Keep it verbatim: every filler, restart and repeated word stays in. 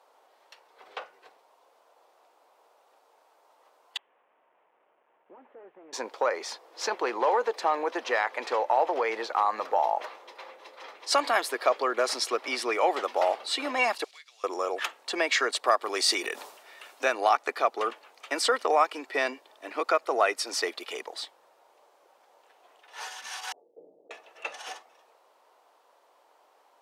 Once everything is in place, simply lower the tongue with the jack until all the weight is on the ball. Sometimes the coupler doesn't slip easily over the ball, so you may have to wiggle it a little to make sure it's properly seated. Then lock the coupler, insert the locking pin, and hook up the lights and safety cables.